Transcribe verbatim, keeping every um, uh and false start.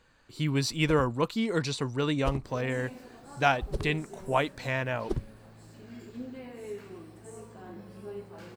he was either a rookie or just a really young player that didn't quite pan out.